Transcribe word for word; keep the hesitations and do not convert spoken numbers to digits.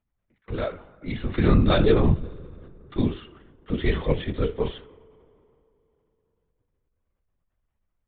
Claro, y sufrieron daño tus, tus hijos y tu esposa.